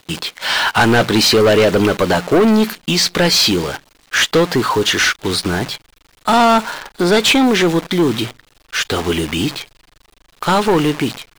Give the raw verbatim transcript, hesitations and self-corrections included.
Она присела рядом на подоконник и спросила: «Что ты хочешь узнать?» «А зачем живут люди?» «Чтобы любить». «Кого любить?»